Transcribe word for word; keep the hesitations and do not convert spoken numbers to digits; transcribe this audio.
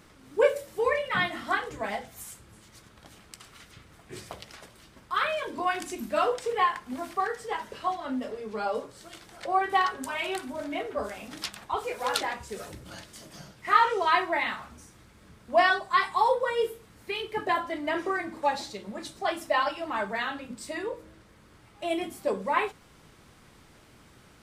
with forty-nine hundredths, I am going to go to that, refer to that poem that we wrote, or that way of remembering. I'll get right back to it. How do I round? Well, I always think about the number in question. Which place value am I rounding to? And it's the right